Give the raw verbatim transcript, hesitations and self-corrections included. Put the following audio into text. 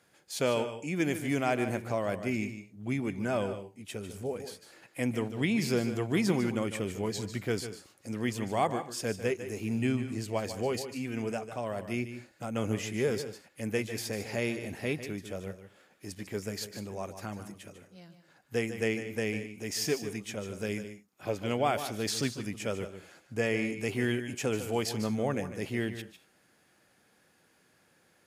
So even if you and I didn't have caller I D, we would know each other's voice. And the reason the reason we would know each other's voice is because, and the reason Robert said they, that he knew his wife's voice even without caller I D, not knowing who she is, and they just say hey and hey to each other, is because they spend a lot of time with each other. Yeah. They, they, they, they sit with each other. They, husband and wife, so they sleep with each other. They, they hear each other's voice in the morning. They hear